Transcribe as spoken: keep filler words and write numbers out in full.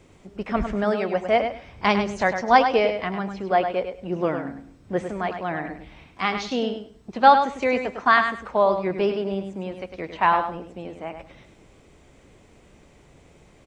become familiar with it, and you start to like it, and once you like it, you learn. Listen, like, learn. And she developed a series of classes called Your Baby Needs Music, Your Child Needs Music.